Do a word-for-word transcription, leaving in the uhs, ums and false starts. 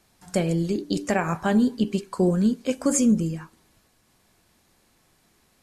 I martelli, i trapani, i picconi e così via.